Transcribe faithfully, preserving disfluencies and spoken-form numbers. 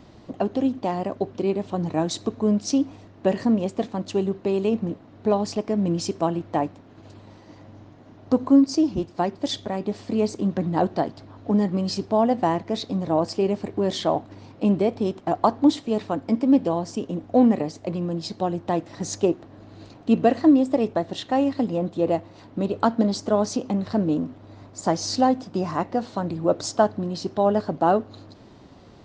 Autoritaire optrede van Rose Pukunzi, burgemeester van Tswelopele, plaaslike munisipaliteit. Pukunzi het wydverspreide vrees en benoudheid onder munisipale werkers en raadslede veroorsaak en dit het 'n atmosfeer van intimidasie en onrus in die munisipaliteit geskep. Die burgemeester het by verskeie geleenthede met die administrasie ingemeng. Sy sluit die hekke van die Hoopstad munisipale gebou